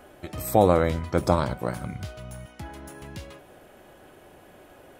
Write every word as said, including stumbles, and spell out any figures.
following the diagram.